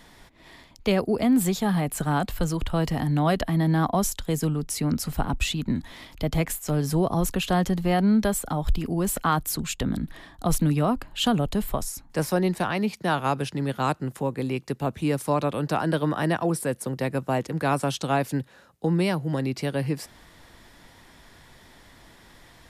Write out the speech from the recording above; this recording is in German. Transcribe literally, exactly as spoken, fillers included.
Der U N-Sicherheitsrat versucht heute erneut, eine Nahost-Resolution zu verabschieden. Der Text soll so ausgestaltet werden, dass auch die U S A zustimmen. Aus New York, Charlotte Voss. Das von den Vereinigten Arabischen Emiraten vorgelegte Papier fordert unter anderem eine Aussetzung der Gewalt im Gazastreifen, um mehr humanitäre Hilfs